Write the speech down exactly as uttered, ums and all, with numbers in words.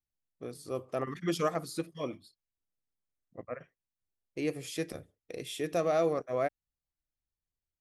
بالظبط، انا ما بحبش اروحها في الصيف خالص. ما بروح- هي في الشتاء، الشتاء بقى والروقان.